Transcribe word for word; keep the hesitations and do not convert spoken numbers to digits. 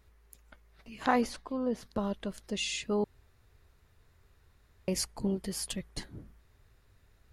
The high school is part of the Show High School District.